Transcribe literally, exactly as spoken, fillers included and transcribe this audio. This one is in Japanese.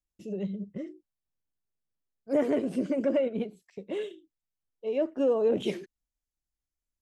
ですね。すごいリスク。えよく泳ぎ